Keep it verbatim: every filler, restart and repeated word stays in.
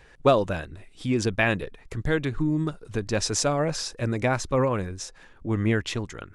Well then, he is a bandit, compared to whom the Decesaris and the Gasparones were mere children.